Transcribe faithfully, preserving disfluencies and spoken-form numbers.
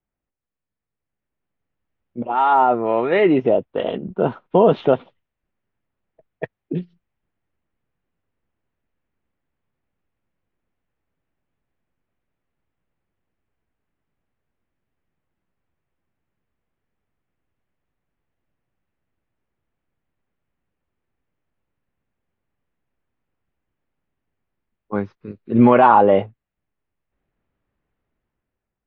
Bravo, vedi sei attento. Molto attento. Poi, aspetta, il morale.